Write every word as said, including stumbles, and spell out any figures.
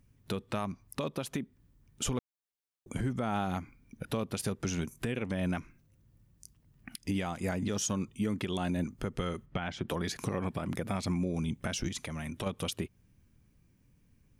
Tota, toivottavasti sulle hyvää, toivottavasti olet pysynyt terveenä. Ja, ja jos on jonkinlainen pöpö päässyt, olisi korona tai mikä tahansa muu, niin päässyt iskemään, niin toivottavasti